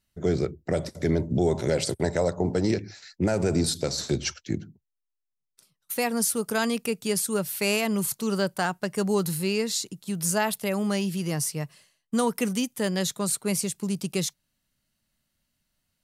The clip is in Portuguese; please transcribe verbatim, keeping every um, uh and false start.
coisa praticamente boa que resta naquela companhia, nada disso está a ser discutido. Refere na sua crónica que a sua fé no futuro da TAP acabou de vez e que o desastre é uma evidência. Não acredita nas consequências políticas